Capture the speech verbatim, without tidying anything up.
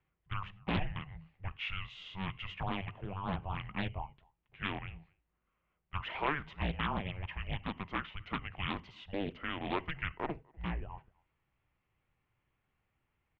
There's Bowman, which is uh, just around the corner over in Elbert County. There's Hyattsville, Maryland, which we looked up. That's actually technically, that's a small town, and I think it, I don't know